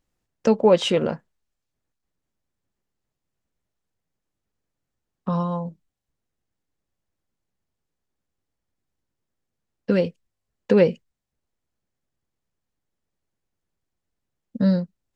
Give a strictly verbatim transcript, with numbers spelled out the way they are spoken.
都过去了。哦，对对，嗯